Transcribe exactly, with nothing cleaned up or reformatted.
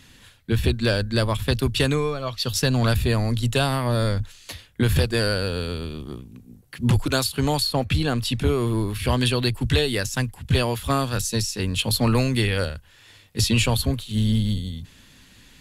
le fait de, la, de l'avoir faite au piano, alors que sur scène on l'a fait en guitare, euh, le fait de, euh, que beaucoup d'instruments s'empilent un petit peu au, au fur et à mesure des couplets. Il y a cinq couplets refrains. Enfin, c'est, c'est une chanson longue et, euh, et c'est une chanson qui